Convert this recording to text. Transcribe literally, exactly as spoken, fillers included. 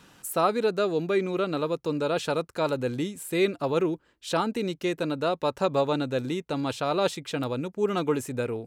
ಸಾವಿರದ ಒಂಬೈನೂರ ನಲವತ್ತೊಂದರ ಶರತ್ಕಾಲದಲ್ಲಿ ಸೇನ್ ಅವರು ಶಾಂತಿನಿಕೇತನದ ಪಥ ಭವನದಲ್ಲಿ ತಮ್ಮ ಶಾಲಾ ಶಿಕ್ಷಣವನ್ನು ಪೂರ್ಣಗೊಳಿಸಿದರು.